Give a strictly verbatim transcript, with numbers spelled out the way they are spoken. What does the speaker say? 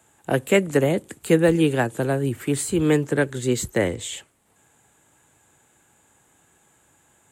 Aquest dret queda lligat a l'edifici mentre existeix.